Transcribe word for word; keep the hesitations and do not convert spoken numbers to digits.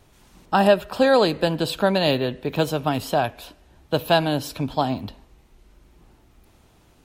I have clearly been discriminated because of my sex, the feminists complained.